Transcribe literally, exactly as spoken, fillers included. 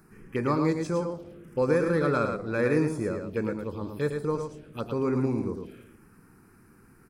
que nos han hecho poder regalar la herencia de nuestros ancestros a todo el mundo.